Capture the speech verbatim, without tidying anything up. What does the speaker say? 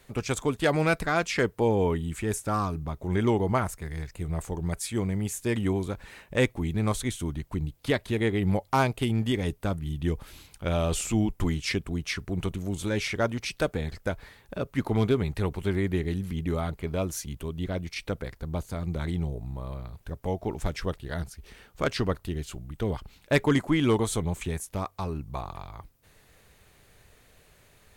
Ci ascoltiamo una traccia e poi Fiesta Alba con le loro maschere, perché è una formazione misteriosa, è qui nei nostri studi, quindi chiacchiereremo anche in diretta video uh, su Twitch, twitch.tv slash Radio Città Aperta. Uh, più comodamente lo potete vedere il video anche dal sito di Radio Città Aperta, basta andare in home, uh, tra poco lo faccio partire, anzi faccio partire subito, va. Eccoli qui, loro sono Fiesta Alba.